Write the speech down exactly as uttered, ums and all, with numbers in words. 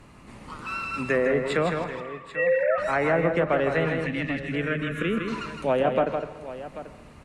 De hecho, hay algo que aparece en el Free o hay aparte.